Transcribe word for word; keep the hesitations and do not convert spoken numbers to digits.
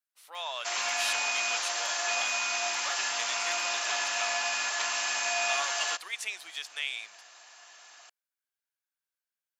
fraud if you show me what you are. Right. Right. And then here's what the Dallas Cowboys. Uh, of the three teams we just named,